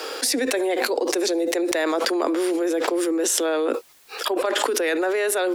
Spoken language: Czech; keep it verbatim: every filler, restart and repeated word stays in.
Musí být tak nějak otevřený těm tématům, aby vůbec jako vymyslel houpačku, to je jedna věc, ale